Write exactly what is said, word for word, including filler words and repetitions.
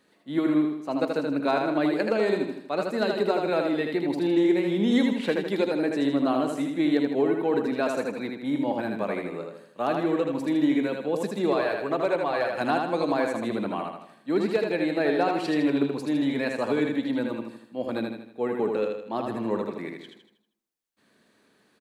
ഈ ഒരു സന്ദർശനത്തിന് കാരണമായി. എന്തായാലും പലസ്തീൻ ഐക്യദാർഢ്യ റാലിയിലേക്ക് മുസ്ലിം ലീഗിനെ ഇനിയും ക്ഷണിക്കുക തന്നെ ചെയ്യുമെന്നാണ് C P I M Kozhikode ജില്ലാ സെക്രട്ടറി പി മോഹനൻ പറയുന്നത്. റാലിയോട് മുസ്ലിം ലീഗിന് പോസിറ്റീവായ, ഗുണപരമായ, ധനാത്മകമായ സമീപനമാണ്. യോജിക്കാൻ കഴിയുന്ന എല്ലാ വിഷയങ്ങളിലും മുസ്ലിം ലീഗിനെ സഹകരിപ്പിക്കുമെന്നും മോഹനൻ കോഴിക്കോട്ട് മാധ്യമങ്ങളോട് പ്രതികരിച്ചു.